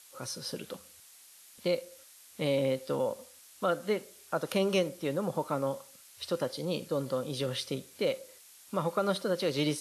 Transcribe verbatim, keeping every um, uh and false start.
フォーカスすると。で、えっと、まあ、で、あと権限っていうのも他の人たちにどんどん移譲していって、まあ、他の人たちが自律